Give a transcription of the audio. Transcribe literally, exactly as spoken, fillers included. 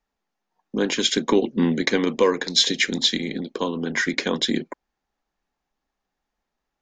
Manchester Gorton became a borough constituency in the parliamentary county of